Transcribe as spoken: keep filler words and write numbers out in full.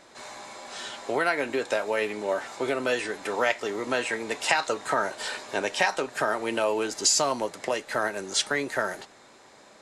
Well, we're not going to do it that way anymore. We're going to measure it directly. We're measuring the cathode current. And the cathode current we know is the sum of the plate current and the screen current.